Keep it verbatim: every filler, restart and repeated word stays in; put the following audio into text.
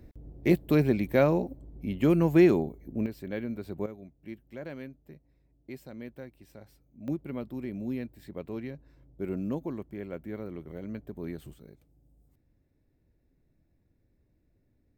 Esto es delicado y yo no veo un escenario donde se pueda cumplir claramente esa meta, quizás muy prematura y muy anticipatoria, pero no con los pies en la tierra de lo que realmente podía suceder.